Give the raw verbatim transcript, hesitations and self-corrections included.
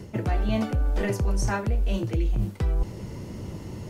ser valiente, responsable e inteligente.